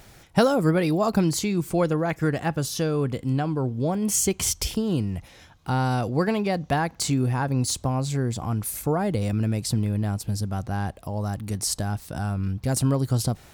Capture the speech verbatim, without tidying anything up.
Hello everybody, welcome to For the Record episode number one sixteen. Uh, we're going to get back to having sponsors on Friday. I'm going to make some new announcements about that, all that good stuff. Um, got some really cool stuff